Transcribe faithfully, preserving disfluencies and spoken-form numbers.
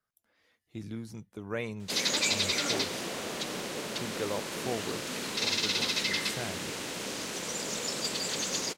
He loosened the reins on his horse to gallop forward over the rocks and sand.